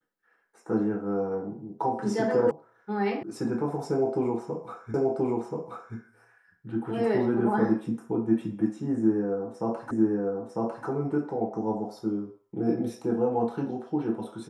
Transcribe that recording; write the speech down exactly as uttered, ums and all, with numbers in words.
C'est-à-dire, heu, une complicité av Ouais. c'était pas forcément toujours ça, vraiment toujours ça. Du coup, Ouais, j'ai ouais, je trouvé des fois des vois. petites fautes, des petites bêtises et heu, ça a pris et heu, ça a pris quand même de temps pour avoir ce mais mais c'était vraiment un très gros projet parce que